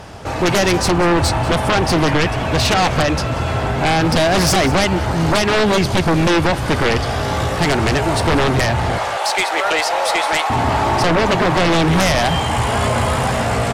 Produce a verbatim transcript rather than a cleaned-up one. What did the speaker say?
We're getting towards the front of the grid, the sharp end, and uh, as I say, when when all these people move off the grid, hang on a minute, what's going on here? Excuse me, please, excuse me. So what we've got going on here